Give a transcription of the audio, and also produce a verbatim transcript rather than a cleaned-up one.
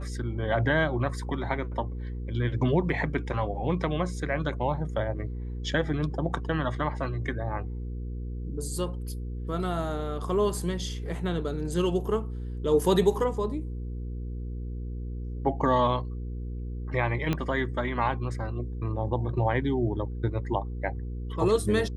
ونفس الاداء ونفس كل حاجه. طب الجمهور بيحب التنوع، وانت ممثل عندك مواهب، فيعني شايف ان انت ممكن تعمل افلام احسن من كده يعني. بالظبط. فانا خلاص ماشي، احنا نبقى ننزله بكره لو فاضي. بكره فاضي بكره يعني امتى؟ طيب في اي ميعاد مثلا ممكن اظبط مواعيدي ولو كده نطلع يعني. خلاص ماشي.